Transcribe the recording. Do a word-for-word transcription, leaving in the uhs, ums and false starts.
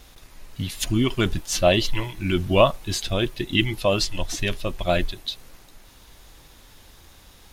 Die frühere Bezeichnung "Le Bois" ist heute ebenfalls noch sehr verbreitet.